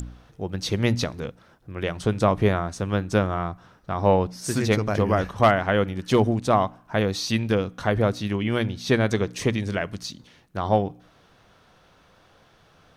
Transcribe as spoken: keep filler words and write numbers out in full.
我们前面讲的什么两寸照片啊、身份证啊，然后四千九百块，还有你的旧护照，还有新的开票记录，因为你现在这个确定是来不及，然后